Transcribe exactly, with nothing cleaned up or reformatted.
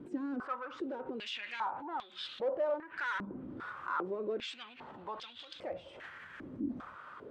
Ah, só vou estudar quando eu chegar. Não, botei ela no carro. Ah, vou agora estudar, botar um podcast.